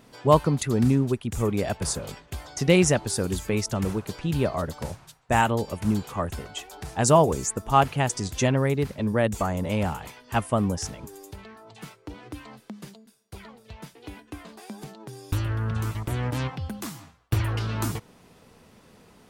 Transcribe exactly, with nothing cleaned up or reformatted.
Welcome to a new Wikipedia episode. Today's episode is based on the Wikipedia article, Battle of New Carthage. As always, the podcast is generated and read by an A I. Have fun listening.